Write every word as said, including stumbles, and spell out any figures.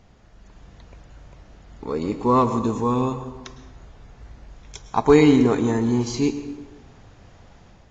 Vous voyez quoi, vous devoir. Après, il y a un lien ici.